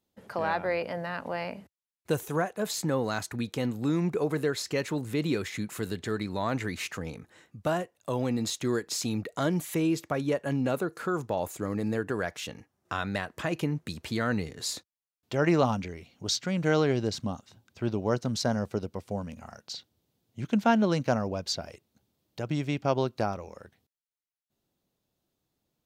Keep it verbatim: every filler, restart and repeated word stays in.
collaborate yeah. in that way. The threat of snow last weekend loomed over their scheduled video shoot for the Dirty Laundry stream, but Owen and Stuart seemed unfazed by yet another curveball thrown in their direction. I'm Matt Peiken, B P R News. Dirty Laundry was streamed earlier this month through the Wortham Center for the Performing Arts. You can find a link on our website, w v public dot org.